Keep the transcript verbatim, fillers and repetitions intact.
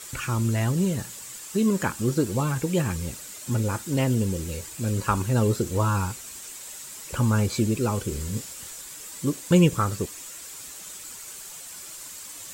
ทำแล้วเนี่ยเฮ้ยมันกลับรู้สึกว่าทุกอย่างเนี่ยมันรัดแน่นไปหมดเลยมันทำให้เรารู้สึกว่าทำไมชีวิตเราถึงไม่มีความสุข